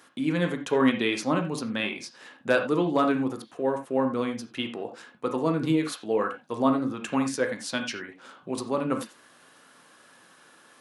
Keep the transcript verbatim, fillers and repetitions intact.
Even in Victorian days, London was a maze. That little London with its poor four millions of people, but the London he explored, the London of the twenty-second century, was a London of